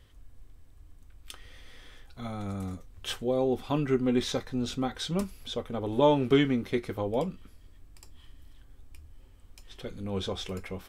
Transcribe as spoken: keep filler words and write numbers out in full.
Uh, twelve hundred milliseconds maximum, so I can have a long booming kick if I want. Let's take the noise oscillator off